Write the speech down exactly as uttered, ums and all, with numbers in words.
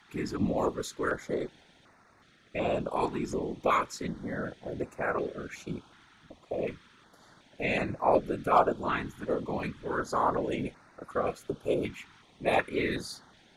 gives it more of a square shape. And all these little dots in here are the cattle or sheep, okay? And all the dotted lines that are going horizontally across the page, that is